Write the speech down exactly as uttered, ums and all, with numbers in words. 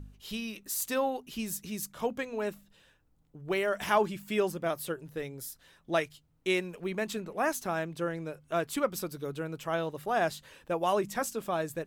he still he's he's coping with where how he feels about certain things. Like in we mentioned last time during the uh, two episodes ago during the trial of the Flash that while he testifies that